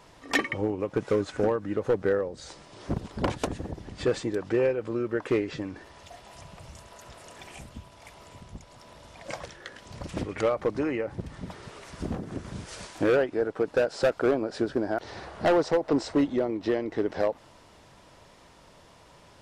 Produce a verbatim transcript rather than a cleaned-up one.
Oh, look at those four beautiful barrels. Just need a bit of lubrication. A little drop will do ya. Alright, gotta put that sucker in. Let's see what's gonna happen. I was hoping sweet young Jen could have helped